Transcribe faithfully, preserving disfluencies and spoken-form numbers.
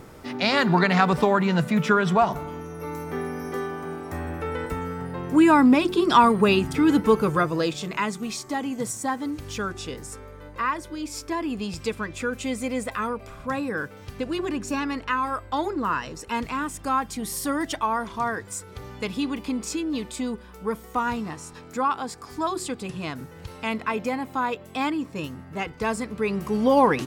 And we're going to have authority in the future as well. We are making our way through the book of Revelation as we study the seven churches. As we study these different churches, it is our prayer that we would examine our own lives and ask God to search our hearts, that He would continue to refine us, draw us closer to Him, and identify anything that doesn't bring glory